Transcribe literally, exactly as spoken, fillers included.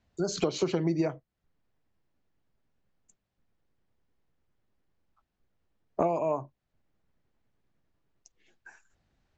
الناس بتوع السوشيال ميديا اه اه